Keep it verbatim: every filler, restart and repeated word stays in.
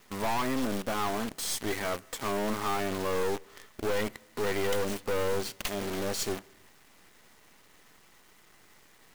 volume and balance, we have tone, high and low, wake, radio and buzz, and message